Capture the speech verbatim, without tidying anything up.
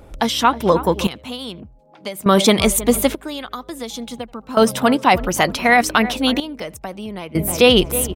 a Shop Local campaign. This motion is specifically in opposition to the proposed twenty-five percent tariffs on Canadian goods by the United States.